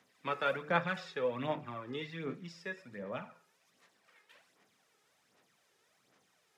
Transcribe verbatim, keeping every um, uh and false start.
またルカはち章のにじゅういち節では、